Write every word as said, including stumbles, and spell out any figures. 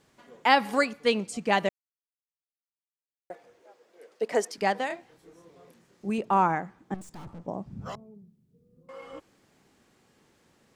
everything together. Because together, we are unstoppable.